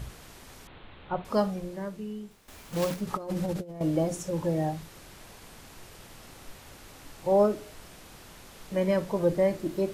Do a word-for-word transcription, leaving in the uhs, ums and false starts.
आपका मिलना भी बहुत ही कम हो गया, लेस हो गया। और मैंने आपको बताया कि एक